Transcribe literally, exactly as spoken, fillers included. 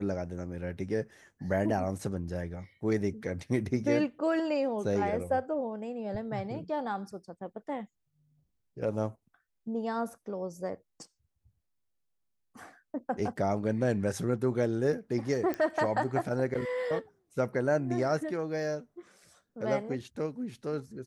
लगा देना मेरा, ठीक है। ब्रांड आराम से बन जाएगा, कोई दिक्कत नहीं, ठीक है। बिल्कुल नहीं होगा, सही कह रहा ऐसा तो होने ही नहीं वाला। मैंने हूँ। क्या नाम सोचा था पता है? क्या नाम? नियाज क्लोजेट। एक काम करना, इन्वेस्टमेंट तू कर ले, ठीक है। शॉप भी कुछ फाइनल कर लेना, सब कहना नियाज क्यों होगा यार, मतलब मैंने कुछ तो कुछ तो